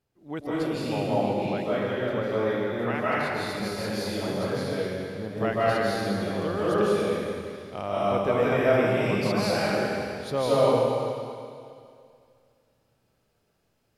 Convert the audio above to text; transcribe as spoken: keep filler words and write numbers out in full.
with a small like play practices and then practices on Thursday, uh, but then they have a game on Saturday. So